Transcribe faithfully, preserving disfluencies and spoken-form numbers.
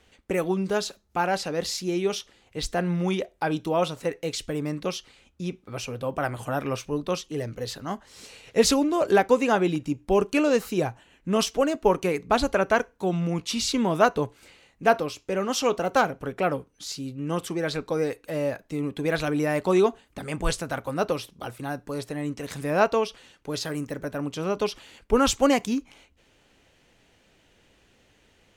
preguntas para saber si ellos están muy habituados a hacer experimentos y pues, sobre todo para mejorar los productos y la empresa, ¿no? El segundo, la coding ability. ¿Por qué lo decía? Nos pone porque vas a tratar con muchísimo dato. Datos, pero no solo tratar, porque claro, si no tuvieras, el code, eh, tuvieras la habilidad de código, también puedes tratar con datos. Al final puedes tener inteligencia de datos, puedes saber interpretar muchos datos. Pues nos pone aquí